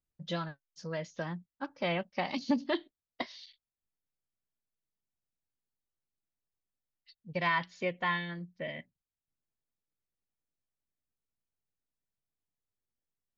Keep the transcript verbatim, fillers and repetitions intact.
ragione su questo, eh. Ok, ok. Grazie tante.